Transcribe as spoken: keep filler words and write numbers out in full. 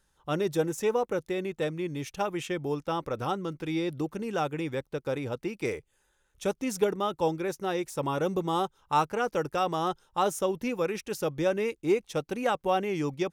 અને જનસેવા પ્રત્યેની તેમની નિષ્ઠા વિશે બોલતાં પ્રધાનમંત્રીએ દુઃખની લાગણી વ્યક્ત કરી હતી કે, છત્તીસગઢમાં કોંગ્રેસના એક સમારંભમાં આકરા તડકામાં આ સૌથી વરિષ્ઠ સભ્યને એક છત્રી આપવાને યોગ્ય